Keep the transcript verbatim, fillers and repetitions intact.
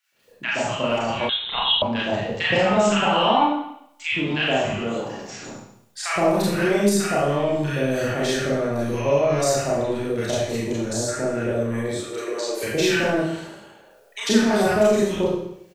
در تهران سلام سلام تو سلام به همه کننده ها و سلام به بچه که بونه هستن در همه زود رو فکر میشن این پنجه که خود